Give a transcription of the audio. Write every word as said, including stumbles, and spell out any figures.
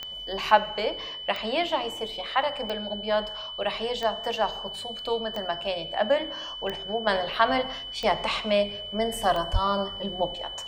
الحبة رح يرجع يصير في حركة بالمبيض ورح يرجع ترجع خصوبته مثل ما كانت قبل، والحبوب من الحمل فيها تحمي من سرطان المبيض.